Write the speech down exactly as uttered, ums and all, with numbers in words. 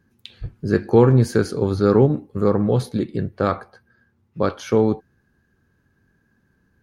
The cornices of the room were mostly intact, but showed